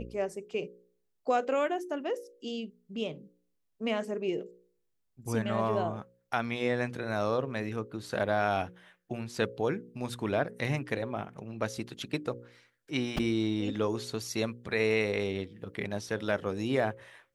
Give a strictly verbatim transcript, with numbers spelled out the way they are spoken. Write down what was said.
que hace que cuatro horas tal vez y bien, me ha servido, sí me ha Bueno, ayudado. a mí el entrenador me dijo que usara un Cepol muscular, es en crema, un vasito chiquito, y Sí. lo uso siempre lo que viene a ser la rodilla